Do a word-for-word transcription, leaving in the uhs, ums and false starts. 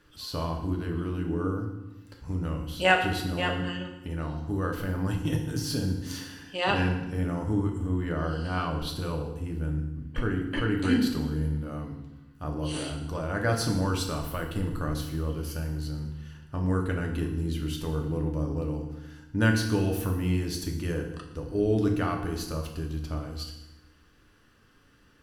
saw who they really were, who knows? Yep. Just knowing, yep. you know, who our family is and, yep. and you know, who who we are now still even. Pretty pretty great story, and um, I love that. I'm glad. I got some more stuff. I came across a few other things, and I'm working on getting these restored little by little. Next goal for me is to get the old Agape stuff digitized.